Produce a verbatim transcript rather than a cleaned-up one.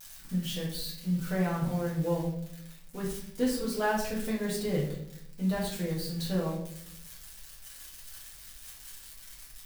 in crayon or in wool. With this was last her fingers did, industrious until